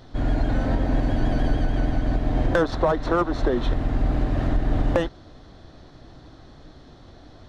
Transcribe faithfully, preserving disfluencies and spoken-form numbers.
There's Flight Service Station.